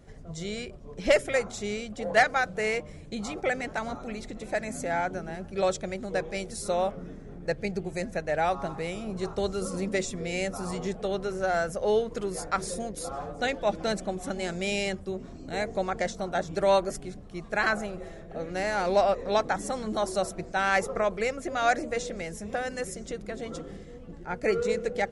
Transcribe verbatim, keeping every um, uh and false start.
de refletir, de debater e de implementar uma política diferenciada, né? Que logicamente não depende só, depende do governo federal também, de todos os investimentos e de todos os outros assuntos tão importantes como saneamento, né? Como a questão das drogas que, que trazem, né, a lotação nos nossos hospitais, problemas e maiores investimentos. Então é nesse sentido que a gente acredita que a